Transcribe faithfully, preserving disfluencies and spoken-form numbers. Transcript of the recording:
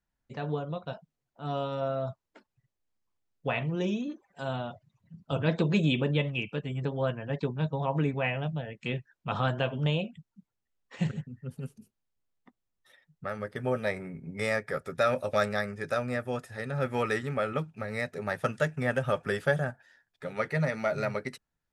Ta quên mất rồi. Ờ, quản lý ờ ờ, nói chung cái gì bên doanh nghiệp á tự nhiên tôi quên rồi, nói chung nó cũng không liên quan lắm mà kiểu mà hên ta cũng né. mà mà cái môn này nghe kiểu tụi tao ở ngoài ngành thì tao nghe vô thì thấy nó hơi vô lý, nhưng mà lúc mà nghe tụi mày phân tích nghe nó hợp lý phết ha. Kiểu mấy cái này mà là một cái